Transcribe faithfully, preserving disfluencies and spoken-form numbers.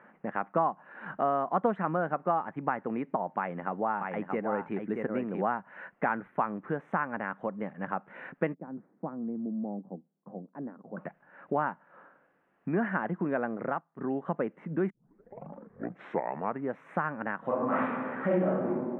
นะครับก็เอ่อ Otto Scharmer ครับก็อธิบายตรงนี้ต่อไปนะครับว่าไอ้ generative listening หรือว่าการฟังเพื่อสร้างอนาคตเนี่ยนะครับเป็นการฟังในมุมมองของของอนาคตอะว่าเนื้อหาที่คุณกำลังรับรู้เข้าไปด้วยสามารถที่จะสร้างอนาคตใหม่ให้กับ